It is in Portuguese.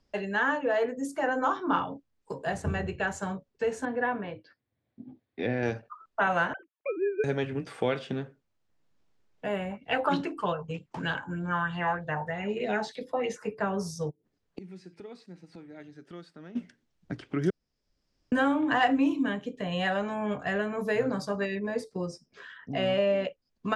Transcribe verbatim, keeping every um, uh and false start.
veterinário, aí ele disse que era normal essa medicação ter sangramento. É. Falar? É remédio muito forte, né? É, é o corticoide, na, na realidade. Aí eu acho que foi isso que causou. E você trouxe nessa sua viagem, você trouxe também? Aqui pro Rio? Não, é minha irmã que tem. Ela não, ela não veio, não, só veio meu esposo. Hum. É, mas